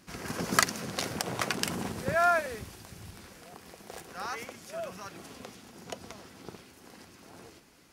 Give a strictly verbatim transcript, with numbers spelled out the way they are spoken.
Raz, dozadu.